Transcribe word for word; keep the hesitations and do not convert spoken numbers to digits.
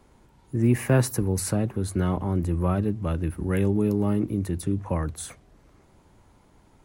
The festival site was now undivided by the railway line into two parts.